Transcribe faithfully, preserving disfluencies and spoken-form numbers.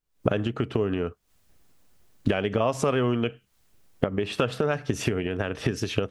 Bence kötü oynuyor. Yani Galatasaray oyunda ya Beşiktaş'tan herkes iyi oynuyor neredeyse şu an.